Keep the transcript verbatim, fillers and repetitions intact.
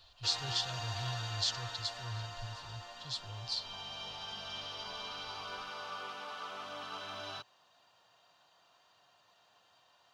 She stretched out her hand and stroked his forehead painfully, just once.